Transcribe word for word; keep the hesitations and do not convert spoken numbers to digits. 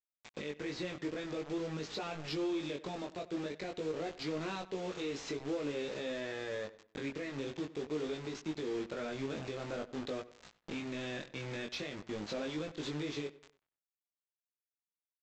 Eh, per esempio prendo al volo un messaggio, il Com ha fatto un mercato ragionato e se vuole eh, riprendere tutto quello che ha investito oltre alla Juventus deve andare appunto in, in Champions. Alla Juventus invece